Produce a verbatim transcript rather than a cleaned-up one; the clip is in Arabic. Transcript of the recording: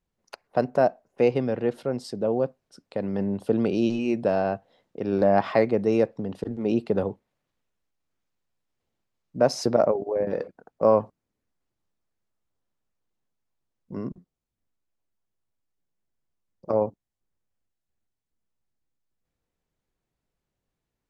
فانت فاهم الريفرنس دوت كان من فيلم ايه ده، الحاجة ديت من فيلم ايه كده اهو. بس بقى و اه م، اه